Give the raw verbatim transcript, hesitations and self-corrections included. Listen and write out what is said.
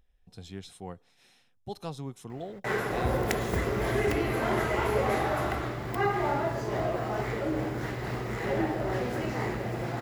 ten zeerste voor. Podcast doe ik voor de lol.